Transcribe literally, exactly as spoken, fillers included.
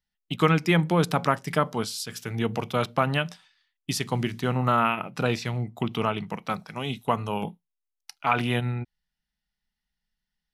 Y con el tiempo esta práctica pues, se extendió por toda España y se convirtió en una tradición cultural importante, ¿no? Y cuando alguien